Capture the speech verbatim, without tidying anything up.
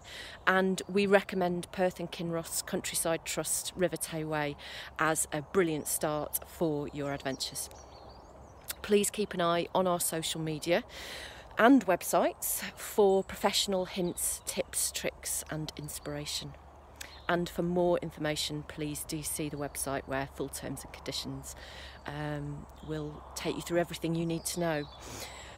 And we recommend Perth and Kinross Countryside Trust River Tay Way as a brilliant start for your adventures. Please keep an eye on our social media and websites for professional hints, tips, tricks and inspiration. And for more information, please do see the website where full terms and conditions um, will take you through everything you need to know.